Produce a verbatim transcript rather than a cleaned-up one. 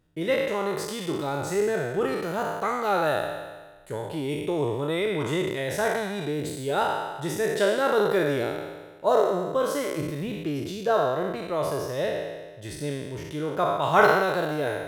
Electronics की दुकान से मैं बुरी तरह तंग आ गया, क्योंकि एक तो उन्होंने मुझे एक ऐसा टीवी बेच दिया जिसने चलना बंद कर दिया, और ऊपर से इतनी पेचीदा वारंटी प्रोसेस है जिसने मुश्किलों का पहाड़ खड़ा कर दिया है।